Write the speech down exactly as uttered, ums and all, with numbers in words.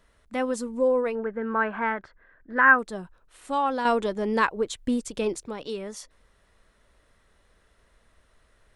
There was a roaring within my head, louder, far louder than that which beat against my ears.